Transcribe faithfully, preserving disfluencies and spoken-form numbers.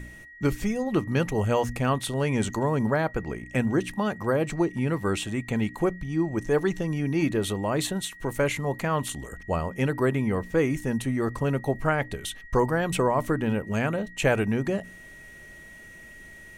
The field of mental health counseling is growing rapidly, and Richmont Graduate University can equip you with everything you need as a licensed professional counselor while integrating your faith into your clinical practice. Programs are offered in Atlanta, Chattanooga,